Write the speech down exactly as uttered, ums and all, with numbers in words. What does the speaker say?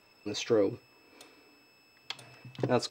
the strobe. That's